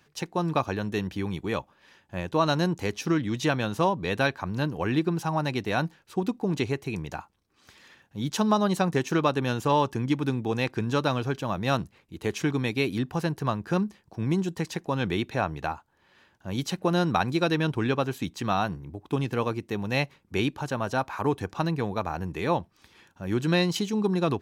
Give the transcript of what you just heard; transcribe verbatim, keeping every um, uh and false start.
채권과 관련된 비용이고요. 에, 또 하나는 대출을 유지하면서 매달 갚는 원리금 상환액에 대한 소득공제 혜택입니다. 이천만 원 이상 대출을 받으면서 등기부등본에 근저당을 설정하면 이 대출 금액의 일 퍼센트만큼 국민주택 채권을 매입해야 합니다. 이 채권은 만기가 되면 돌려받을 수 있지만 목돈이 들어가기 때문에 매입하자마자 바로 되파는 경우가 많은데요. 요즘엔 시중금리가